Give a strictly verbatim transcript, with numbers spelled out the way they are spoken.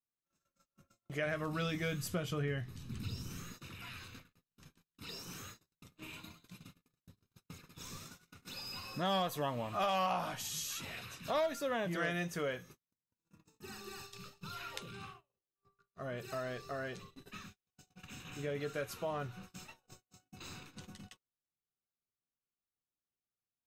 You gotta have a really good special here. No, that's the wrong one. Oh, shit. Oh, we still ran into you it. You ran into it. Alright, alright, alright. You gotta get that spawn.